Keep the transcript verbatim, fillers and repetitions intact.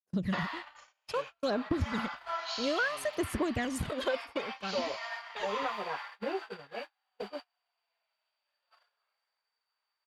それは。ちょっとやっぱりね、ニュアンスってすごい大事だなっていうか。そう。もう今ほら、ニュースのね、